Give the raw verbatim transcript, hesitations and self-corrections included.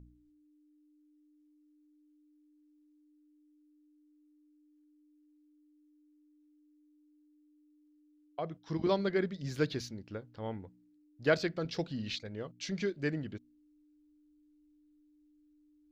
Abi Kurgulanma Garibi izle kesinlikle, tamam mı? Gerçekten çok iyi işleniyor. Çünkü dediğim gibi